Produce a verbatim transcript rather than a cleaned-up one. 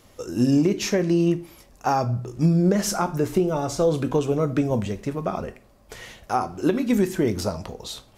literally uh, mess up the thing ourselves because we're not being objective about it. Uh, let me give you three examples.